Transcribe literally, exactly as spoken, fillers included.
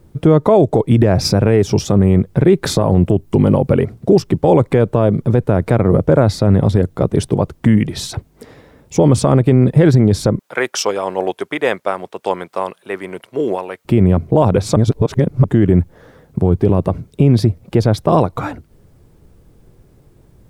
Työ kauko-idässä reissussa, niin riksa on tuttu menopeli. Kuski polkee tai vetää kärryä perässään ja asiakkaat istuvat kyydissä. Suomessa ainakin Helsingissä riksoja on ollut jo pidempään, mutta toiminta on levinnyt muuallekin ja Lahdessa ja se kyydin voi tilata ensi kesästä alkaen.